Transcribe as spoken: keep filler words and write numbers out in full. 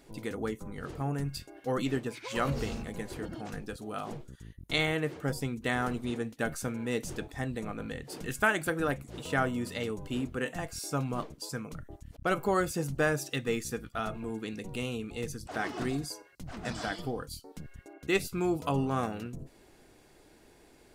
to get away from your opponent, or either just jumping against your opponent as well. And if pressing down, you can even duck some mids depending on the mids. It's not exactly like Xiao Yu's A O P, but it acts somewhat similar. But of course, his best evasive uh, move in the game is his back threes and back fours. This move alone